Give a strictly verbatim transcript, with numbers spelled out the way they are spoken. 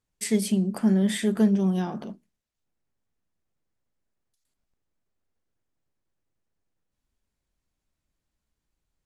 事情可能是更重要的。